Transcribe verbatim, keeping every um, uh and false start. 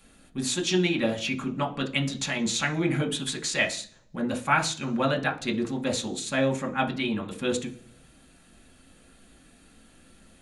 With such a leader, she could not but entertain sanguine hopes of success when the fast and well-adapted little vessel sailed from Aberdeen on the first of